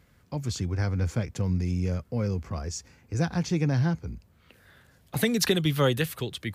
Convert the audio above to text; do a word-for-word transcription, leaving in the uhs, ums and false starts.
obviously would have an effect on the uh, oil price. Is that actually going to happen? I think it's going to be very difficult, to be